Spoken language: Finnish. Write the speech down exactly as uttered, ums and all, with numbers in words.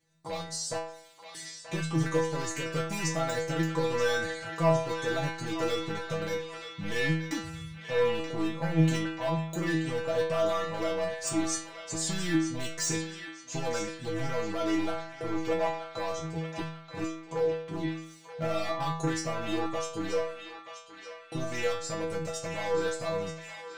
kanssa. Keskusrikospoliisi kertoo tiistaina, että rikkoutuneen kaasuputken lähettyvyyttä löytynyt tämmöinen löyty on kuin onkin ankkuri, jonka epäillään olevan siis se syy, miksi Suomen ja Viron välillä kulkeva kaasuputki rikkoutuu. Ää, ankkurista on julkaistu jo kuvia, samoin tästä vauriosta on